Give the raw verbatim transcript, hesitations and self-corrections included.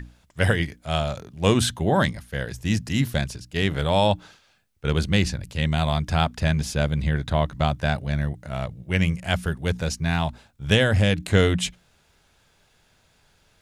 very uh, low-scoring affairs. These defenses gave it all, but it was Mason that came out on top ten to seven. Here to talk about that winner, uh, winning effort with us now, their head coach,